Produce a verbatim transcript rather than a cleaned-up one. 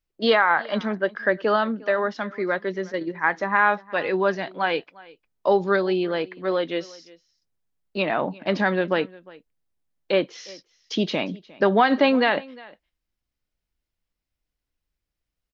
Yeah, in terms of the curriculum, there were some prerequisites that you had to have, but it wasn't like overly like religious, you know, in terms of like its teaching. The one thing that